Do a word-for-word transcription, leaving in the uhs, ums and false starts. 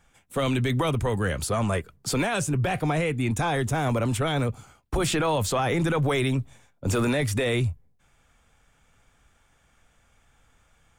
from the Big Brother program. So I'm like, so now it's in the back of my head the entire time, but I'm trying to push it off. So I ended up waiting until the next day.